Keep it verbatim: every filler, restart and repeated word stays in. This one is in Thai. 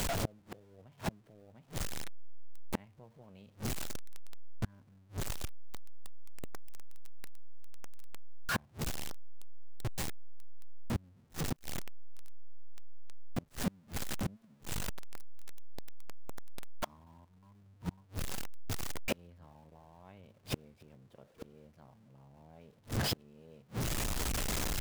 โฮมโปรไหมโฮมโปรไหมนะพวกพวกนี้จด A สองร้อย A